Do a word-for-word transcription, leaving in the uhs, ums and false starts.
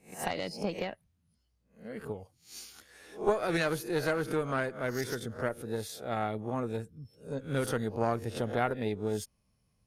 excited to take it. Very cool. Well, I mean, I was, as I was doing my, my research and prep for this, uh, one of the notes on your blog that jumped out at me was